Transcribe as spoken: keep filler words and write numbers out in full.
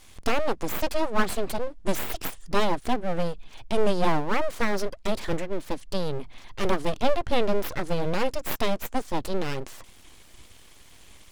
done at the City of Washington, the sixth day of February, in the year one thousand eight hundred fifteen, and of the independence of the United States the thirty-ninth.